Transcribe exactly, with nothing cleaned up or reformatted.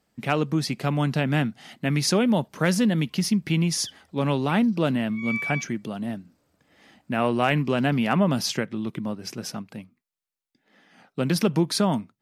Calabusi come one time em. Na mi soy mo present na mi kissing pinis lon olain blanem lon country blanem. Na olain blanem mi ama mastret lukimo this le something. Lon dis la book song.